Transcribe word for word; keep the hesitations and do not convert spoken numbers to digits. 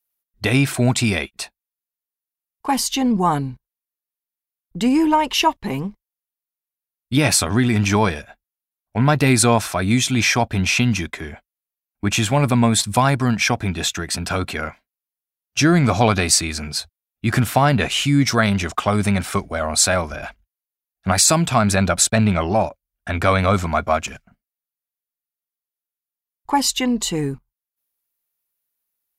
Day forty-eight. Question one. Do you like shopping? Yes, I really enjoy it. On my days off, I usually shop in Shinjuku, which is one of the most vibrant shopping districts in Tokyo. During the holiday seasons, you can find a huge range of clothing and footwear on sale there, and I sometimes end up spending a lot and going over my budget. Question two.